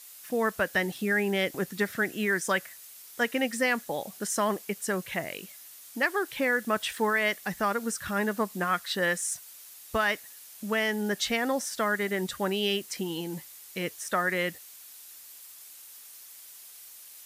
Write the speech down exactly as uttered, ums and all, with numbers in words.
for, but then hearing it with different ears, like like an example, the song It's Okay. Never cared much for it. I thought it was kind of obnoxious, but when the channel started in twenty eighteen, it started